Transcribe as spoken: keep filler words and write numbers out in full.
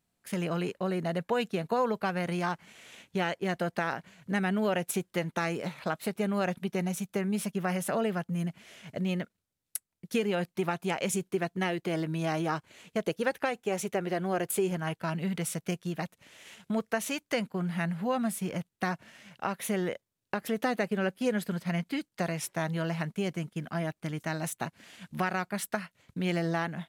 Akseli oli, oli näiden poikien koulukaveri ja, ja, ja tota, nämä nuoret sitten tai lapset ja nuoret, miten ne sitten missäkin vaiheessa olivat, niin, niin kirjoittivat ja esittivät näytelmiä ja, ja tekivät kaikkea sitä, mitä nuoret siihen aikaan yhdessä tekivät. Mutta sitten kun hän huomasi, että Aksel, Akseli taitaakin olla kiinnostunut hänen tyttärestään, jolle hän tietenkin ajatteli tällaista varakasta, mielellään